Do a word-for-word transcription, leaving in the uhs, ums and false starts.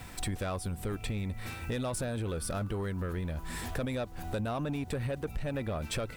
two thousand thirteen. In Los Angeles, I'm Dorian Marina. Coming up, the nominee to head the Pentagon, Chuck